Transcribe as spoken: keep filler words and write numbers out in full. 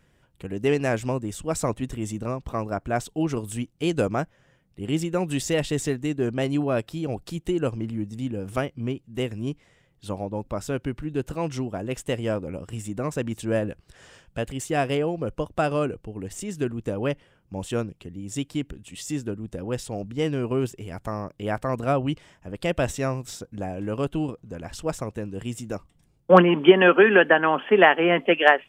que le déménagement des soixante-huit résidents prendra place aujourd'hui et demain. Les résidents du C H S L D de Maniwaki ont quitté leur milieu de vie le vingt mai dernier. Ils auront donc passé un peu plus de trente jours à l'extérieur de leur résidence habituelle. Patricia Réaume, porte-parole pour le C I S de l'Outaouais, mentionne que les équipes du C I S de l'Outaouais sont bien heureuses et, attend, et attendra, oui, avec impatience la, le retour de la soixantaine de résidents. On est bien heureux là, d'annoncer la réintégration